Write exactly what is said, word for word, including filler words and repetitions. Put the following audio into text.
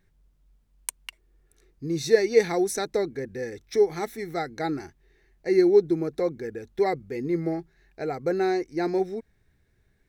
Niger ye Awusatɔ geɖe tso hafi va Ghana eye wo dometɔ geɖe toa Benin mɔ elabena yameŋu